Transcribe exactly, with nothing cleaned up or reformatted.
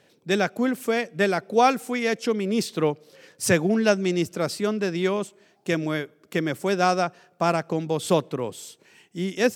de la cual fue, de la cual fui hecho ministro según la administración de Dios que me, que me fue dada para con vosotros. Y es